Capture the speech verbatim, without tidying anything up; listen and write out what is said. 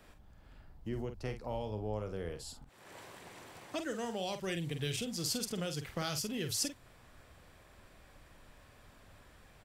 you would take all the water there is. Under normal operating conditions, the system has a capacity of six